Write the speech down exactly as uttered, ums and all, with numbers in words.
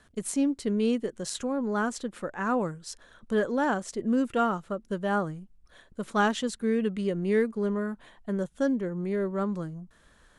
It seemed to me that the storm lasted for hours, but at last it moved off up the valley. The flashes grew to be a mere glimmer, and the thunder mere rumbling.